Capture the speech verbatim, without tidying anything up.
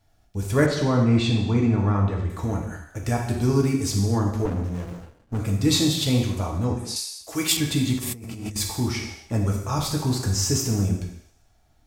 With threats to our nation waiting around every corner, adaptability is more important than ever. When conditions change without notice, quick strategic thinking is crucial, and with obstacles consistently in